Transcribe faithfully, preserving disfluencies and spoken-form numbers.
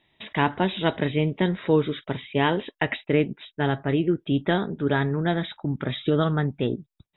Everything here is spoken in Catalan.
Aquestes capes representen fosos parcials extrets de la peridotita durant una descompressió del mantell.